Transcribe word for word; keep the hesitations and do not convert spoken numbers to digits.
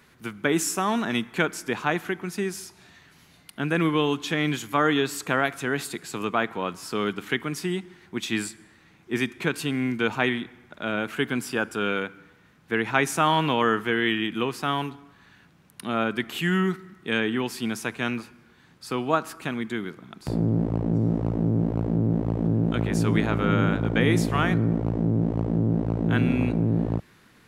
the bass sound, and it cuts the high frequencies. And then we will change various characteristics of the backward. So the frequency, which is, is it cutting the high uh, frequency at a very high sound or very low sound? Uh, the Q, uh, you will see in a second. So what can we do with that? OK, so we have a, a bass, right? And